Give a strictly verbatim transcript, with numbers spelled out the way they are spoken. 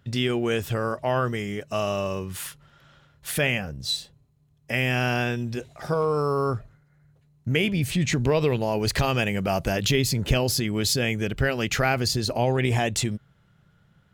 deal with her army of fans. And her maybe future brother-in-law was commenting about that. Jason Kelce was saying that apparently Travis has already had to